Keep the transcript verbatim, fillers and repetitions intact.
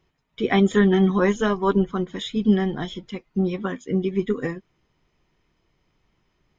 Die einzelnen Häuser wurden von verschiedenen Architekten jeweils individuell.